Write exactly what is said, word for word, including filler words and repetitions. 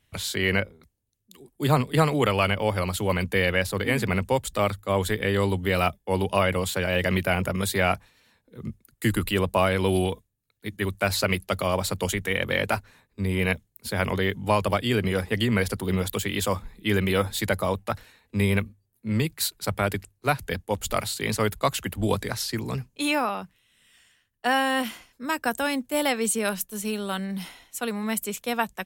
siinä ihan, ihan uudenlainen ohjelma Suomen T V:ssä. Se oli ensimmäinen Popstars-kausi, ei ollut vielä ollut Idolissa ja eikä mitään tämmöisiä kykykilpailua niin kuin tässä mittakaavassa tosi T V:tä, niin sehän oli valtava ilmiö ja Gimmelistä tuli myös tosi iso ilmiö sitä kautta. Niin miksi sä päätit lähteä Popstarsiin? Sä olit kaksikymmentävuotias silloin. Joo. Öö, mä katsoin televisiosta silloin, se oli mun mielestä siis kevättä